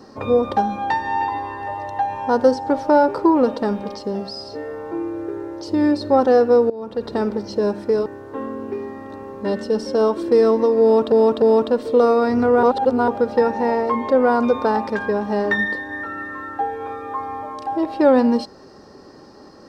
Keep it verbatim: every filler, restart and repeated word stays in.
Water. Others prefer cooler temperatures. Choose whatever water temperature feels. Let yourself feel the water, water, water flowing around the top of your head, around the back of your head. If you're in the